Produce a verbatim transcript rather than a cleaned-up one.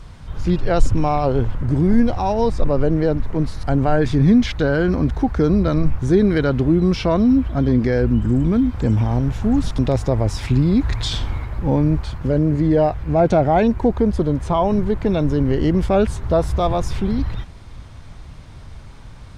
Sieht erstmal grün aus, aber wenn wir uns ein Weilchen hinstellen und gucken, dann sehen wir da drüben schon an den gelben Blumen, dem Hahnenfuß, und dass da was fliegt. Und wenn wir weiter reingucken zu den Zaunwicken, dann sehen wir ebenfalls, dass da was fliegt.